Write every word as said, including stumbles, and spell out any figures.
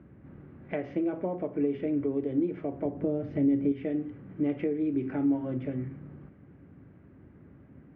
As Singapore population grows, the need for proper sanitation naturally becomes more urgent.